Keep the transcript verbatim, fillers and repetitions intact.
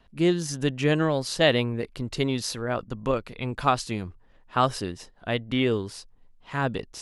gives the general setting that continues throughout the book in costume, houses, ideals, habits,